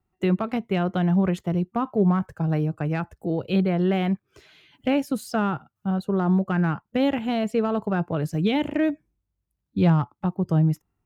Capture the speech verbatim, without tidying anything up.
pakettiautoon ja huristeli pakumatkalle, joka jatkuu edelleen. Reissussa äh, sulla on mukana perheesi, valokuvajapuoliso Jerry ja pakutoimisto